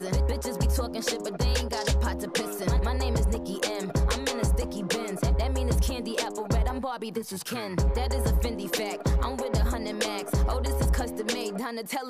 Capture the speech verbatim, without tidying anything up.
Bitches be talking shit, but they ain't got a pot to piss in. My name is Nicki M, I'm in a sticky Benz. That mean it's candy apple red, I'm Barbie, this is Ken. That is a Fendi fact, I'm with a hundred max. Oh, this is custom made, Donatella